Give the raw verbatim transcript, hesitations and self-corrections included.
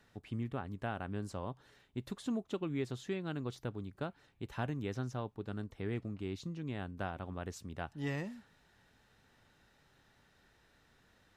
뭐 비밀도 아니다라면서 이 특수 목적을 위해서 수행하는 것이다 보니까 이 다른 예산 사업보다는 대외 공개에 신중해야 한다라고 말했습니다. 예.